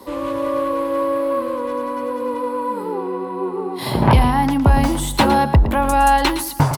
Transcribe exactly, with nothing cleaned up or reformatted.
Я не боюсь, что опять провалюсь.